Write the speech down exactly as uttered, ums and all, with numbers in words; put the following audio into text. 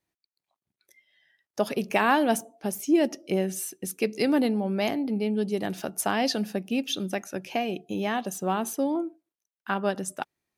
Doch egal, was passiert ist, es gibt immer den Moment, in dem du dir dann verzeihst und vergibst und sagst, okay, ja, das war so, aber das darf